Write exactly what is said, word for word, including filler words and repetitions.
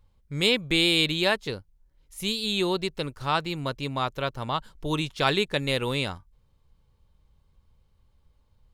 में बे एरिया च सीईओ दी तनखाही दी मती मात्तरा थमां पूरी चाल्ली कन्नै रोहैं आं।